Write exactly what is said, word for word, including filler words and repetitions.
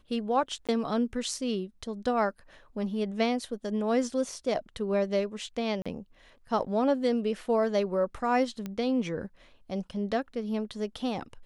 He watched them unperceived till dark, when he advanced with a noiseless step to where they were standing, caught one of them before they were apprised of danger, and conducted him to the camp,